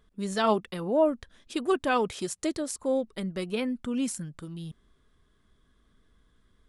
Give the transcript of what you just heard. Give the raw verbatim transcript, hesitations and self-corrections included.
Without a word, he got out his stethoscope and began to listen to me.